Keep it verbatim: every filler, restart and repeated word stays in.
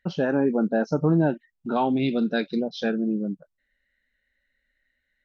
शहर में ही बनता है, ऐसा थोड़ी ना गांव में ही बनता है, किला शहर में नहीं बनता।